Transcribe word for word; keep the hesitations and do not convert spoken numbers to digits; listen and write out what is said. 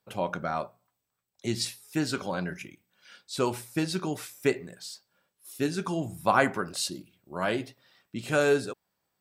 talk about is physical energy. So physical fitness, physical vibrancy, right? Because